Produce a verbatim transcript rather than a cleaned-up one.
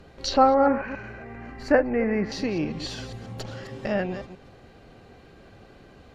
Sarah sent me these seeds, and